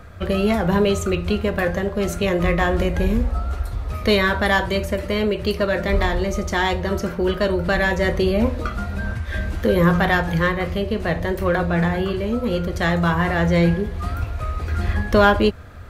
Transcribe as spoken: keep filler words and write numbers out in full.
गई है। अब हम इस मिट्टी के बर्तन को इसके अंदर डाल देते हैं। तो यहाँ पर आप देख सकते हैं मिट्टी का बर्तन डालने से चाय एकदम से फूल कर ऊपर आ जाती है। तो यहाँ पर आप ध्यान रखें कि बर्तन थोड़ा बड़ा ही लें, नहीं तो चाय बाहर आ जाएगी। तो आप